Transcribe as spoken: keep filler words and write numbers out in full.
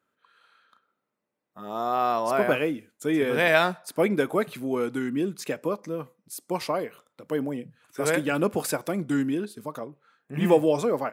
Ah, ouais. C'est pas pareil. C'est euh, vrai, hein? Tu pognes de quoi qui vaut euh, deux mille, tu capotes, là. C'est pas cher. T'as pas les moyens. C'est Parce qu'il y en a pour certains que deux mille, c'est fuck all. Lui, mm-hmm. il va voir ça, il va faire